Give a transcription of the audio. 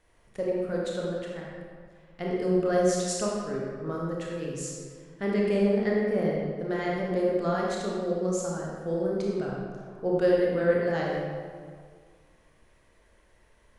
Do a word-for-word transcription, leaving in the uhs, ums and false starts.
Then he crouched on the track, an ill-blazed stock-route among the trees, and again and again the man had been obliged to haul aside fallen timber or burn it where it lay.